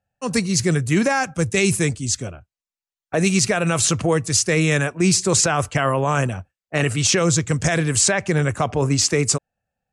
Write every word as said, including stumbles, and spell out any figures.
I don't think he's going to do that, but they think he's going to. I think he's got enough support to stay in at least till South Carolina. And if he shows a competitive second in a couple of these states,